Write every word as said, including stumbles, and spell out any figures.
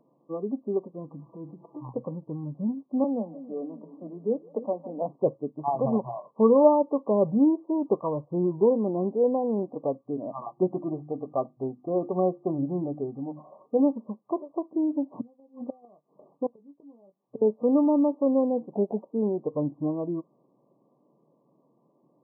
割と中学じゃなくて、TikTok とか見ても全然つまんないんですよ。なんかそれでって感じになっちゃってて、しかもフォロワーとかビュー数とかはすごいもう何十万人とかっていうのが出てくる人とかって言って、友達ともいるんだけれども、でなんかそっから先のつながりが、なんか出てもらって、そのままそのなんか広告収入とかにつながりを